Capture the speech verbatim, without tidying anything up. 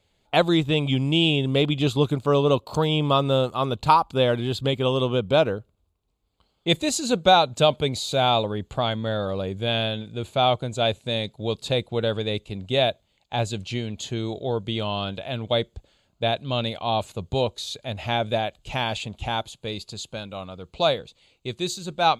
everything you need, maybe just looking for a little cream on the on the top there to just make it a little bit better. If this is about dumping salary primarily, then the Falcons, I think, will take whatever they can get as of June second or beyond and wipe that money off the books and have that cash and cap space to spend on other players. If this is about